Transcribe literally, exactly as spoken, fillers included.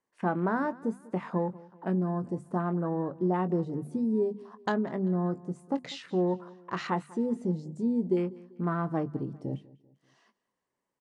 فما تستحوا إنّو تستعملوا لعبة جنسيّة أم إنّو تستكشفوا أحاسيس جديدة مع vibrator.